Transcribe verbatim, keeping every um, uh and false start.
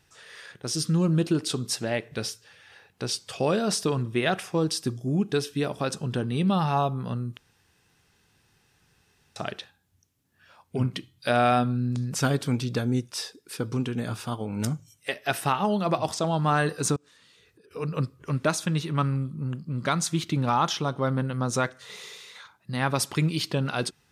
Das ist nur ein Mittel zum Zweck. Das, das teuerste und wertvollste Gut, das wir auch als Unternehmer haben, und Zeit. Und ähm, Zeit und die damit verbundene Erfahrung, ne? Erfahrung, aber auch, sagen wir mal, also und und und das finde ich immer einen, einen ganz wichtigen Ratschlag, weil man immer sagt, naja, was bringe ich denn als